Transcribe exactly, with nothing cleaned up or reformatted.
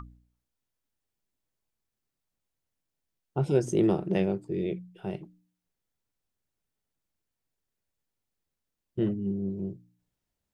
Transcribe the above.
あ、そうです。今、大学、はい。うん。